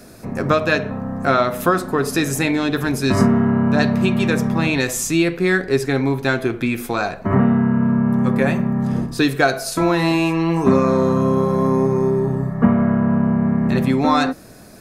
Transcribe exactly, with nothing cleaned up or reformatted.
about that uh, first chord stays the same. The only difference is that pinky that's playing a C up here is going to move down to a B flat. Okay? So you've got swing low. And if you want